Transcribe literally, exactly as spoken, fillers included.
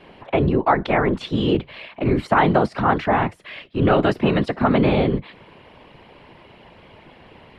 and you are guaranteed, and you've signed those contracts, you know those payments are coming in,